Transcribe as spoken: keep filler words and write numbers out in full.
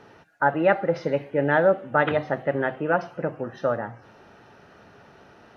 Había preseleccionado varias alternativas propulsoras.